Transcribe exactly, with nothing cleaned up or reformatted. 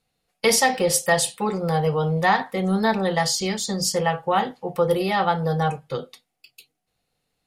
És aquesta espurna de bondat en una relació sense la qual ho podria abandonar tot.